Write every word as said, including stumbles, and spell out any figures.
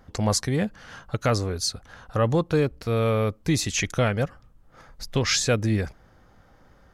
В Москве, оказывается, работает э, тысячи камер, сто шестьдесят две